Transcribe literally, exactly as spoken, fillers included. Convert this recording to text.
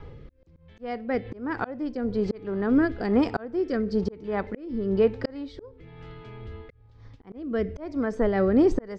ત્યારબાદ તેમાં અડધી ચમચી જેટલું નમક અને અડધી ચમચી જેટલી આપણે હિંગ એડ કરીશું અને બધા જ મસાલાઓને સરસ